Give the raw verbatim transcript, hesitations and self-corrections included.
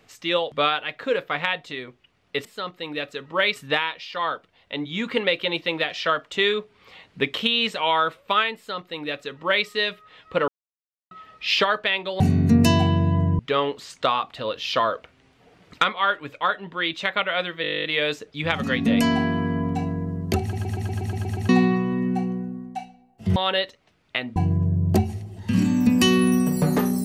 steel, but I could if I had to. It's something that's a brace that sharp, and you can make anything that sharp too. The keys are find something that's abrasive, put a sharp angle, don't stop till it's sharp. I'm Art with Art and Bree. Check out our other videos. You have a great day. On it and